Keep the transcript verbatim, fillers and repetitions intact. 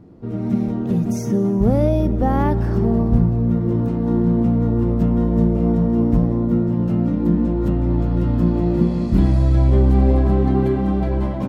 It's the way back home.